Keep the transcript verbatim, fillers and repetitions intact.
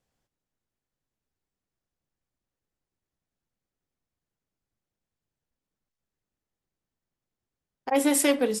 Mas é sempre